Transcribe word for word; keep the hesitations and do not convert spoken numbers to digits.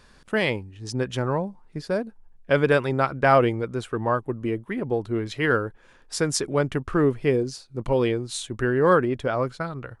"Strange, isn't it, General?" he said, evidently not doubting that this remark would be agreeable to his hearer, since it went to prove his, Napoleon's, superiority to Alexander.